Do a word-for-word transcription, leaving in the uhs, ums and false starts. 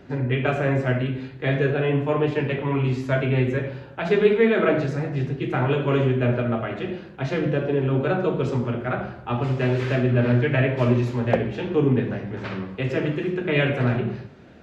Data सायन्ससाठी घ्यायचं आणि information टेक्नॉलॉजीसाठी घ्यायचं आहे, असे वेगवेगळे ब्रांचेस आहेत जिथे की चांगलं कॉलेज विद्यार्थ्यांना पाहिजे. अशा विद्यार्थ्यांनी लवकरात लवकर संपर्क करा. आपण त्या त्या विद्यार्थ्यांचे डायरेक्ट कॉलेजेसमध्ये ऍडमिशन करून देत आहेत मित्रांनो. याच्या व्यतिरिक्त काही अडचण आली